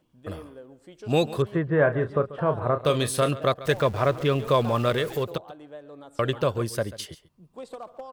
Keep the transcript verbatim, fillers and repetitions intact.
ମୁଁ ଖୁସି ଯେ ଆଜି ସ୍ୱଚ୍ଛ ଭାରତ ମିଶନ ପ୍ରତ୍ୟେକ ଭାରତୀୟଙ୍କ ମନରେ ଓତପ୍ରୋତ ଜଡ଼ିତ ହୋଇସାରିଛି।